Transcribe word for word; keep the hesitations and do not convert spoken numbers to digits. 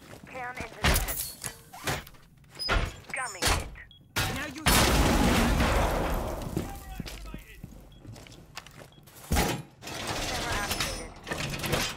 Kern in position. Gumming it. Now you.